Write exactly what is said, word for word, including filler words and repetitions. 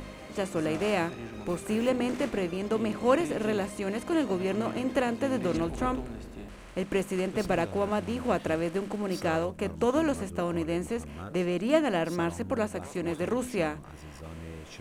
Rechazó la idea, posiblemente previendo mejores relaciones con el gobierno entrante de Donald Trump. El presidente Barack Obama dijo a través de un comunicado que todos los estadounidenses deberían alarmarse por las acciones de Rusia.